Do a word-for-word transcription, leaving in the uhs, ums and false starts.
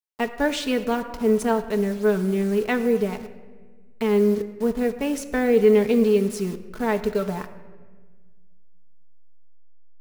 At first she had locked himself in her room nearly every day, and, with her face buried in her Indian suit, cried to go back.